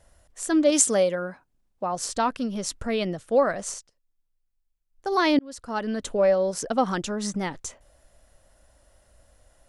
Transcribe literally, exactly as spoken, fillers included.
Some days later, while stalking his prey in the forest, the lion was caught in the toils of a hunter's net.